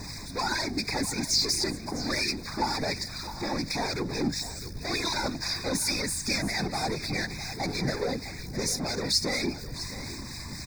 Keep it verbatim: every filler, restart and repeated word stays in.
Why? Because it's just a great product. Holy cow, do we, we love Osea Skin and Body Care. And you know what? This Mother's Day,